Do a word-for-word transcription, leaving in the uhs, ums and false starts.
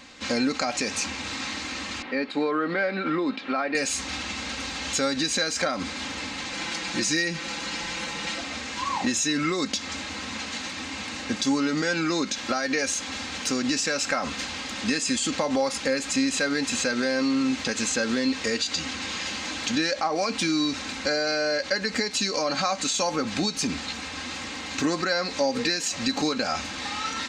and look at it. It will remain load like this till Jesus comes. You see? You see load. It will remain load like this till Jesus comes. This is Superbox S T seven seven three seven H D. Today I want to uh, educate you on how to solve a booting problem of this decoder.